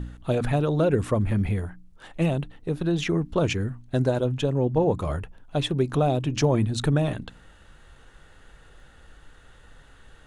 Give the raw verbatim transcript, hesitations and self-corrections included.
I have had a letter from him here, and if it is your pleasure and that of General Beauregard, I shall be glad to join his command."